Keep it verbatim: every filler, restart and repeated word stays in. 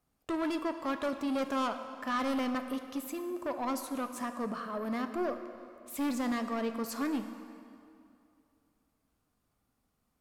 टोलीको कटौतीले त कार्यालयमा एक किसिमको असुरक्षाको भावना पो सिर्जना गरेको छ नि।